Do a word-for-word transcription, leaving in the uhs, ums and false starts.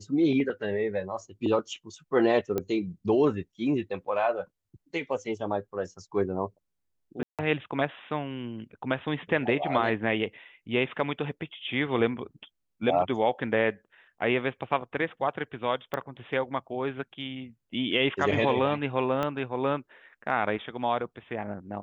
isso me irrita também, velho. Nossa, episódio tipo Supernatural, tem doze, quinze temporadas. Não tenho paciência mais por essas coisas, não. Eles começam, começam a estender demais, né? E, e aí fica muito repetitivo. Eu lembro, lembro do Walking Dead. Aí às vezes passava três, quatro episódios pra acontecer alguma coisa que... E, e aí ficava enrolando, enrolando, enrolando. Cara, aí chegou uma hora eu pensei, ah, não,